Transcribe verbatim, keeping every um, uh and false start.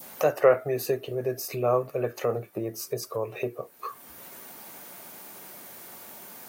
That rap music with its loud electronic beats is called hip hop.